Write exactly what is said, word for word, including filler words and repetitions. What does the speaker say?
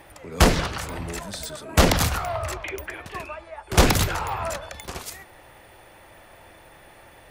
Would hope to find more visitors along. Good kill, Captain. Ready now.